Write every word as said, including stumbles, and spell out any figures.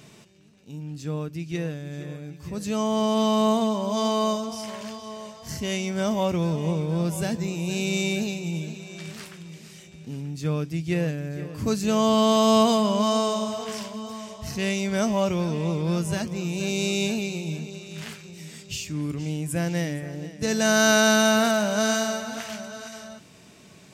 اینجا دیگه کجاست؟ خیمه ها رو زدی. اینجا دیگه کجاست؟ خیمه ها رو زدی. شور میزنه دلم